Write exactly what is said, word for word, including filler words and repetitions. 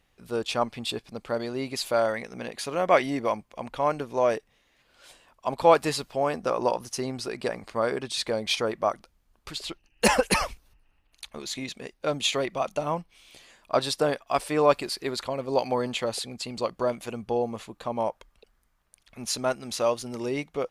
the Championship and the Premier League is faring at the minute. Because I don't know about you, but I'm I'm kind of like I'm quite disappointed that a lot of the teams that are getting promoted are just going straight back. oh, excuse me, um, straight back down. I just don't. I feel like it's it was kind of a lot more interesting when teams like Brentford and Bournemouth would come up and cement themselves in the league. But